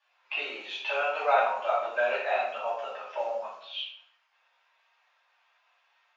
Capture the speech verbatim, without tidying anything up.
Keys turned around at the very end of the performance.